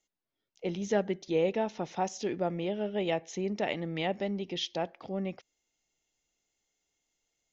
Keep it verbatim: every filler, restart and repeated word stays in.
Elisabeth Jäger verfasste über mehrere Jahrzehnte eine mehrbändige Stadtchronik